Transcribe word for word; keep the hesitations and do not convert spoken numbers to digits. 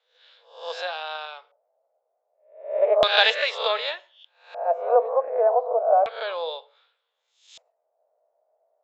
O sea, contar esta historia, así lo mismo que queríamos contar, pero